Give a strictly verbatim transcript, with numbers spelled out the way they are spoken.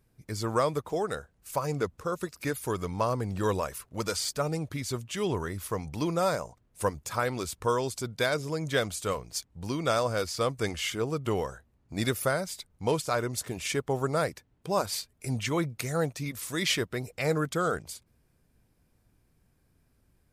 is around the corner. Find the perfect gift for the mom in your life with a stunning piece of jewelry from Blue Nile. From timeless pearls to dazzling gemstones, Blue Nile has something she'll adore. Need it fast? Most items can ship overnight. Plus, enjoy guaranteed free shipping and returns.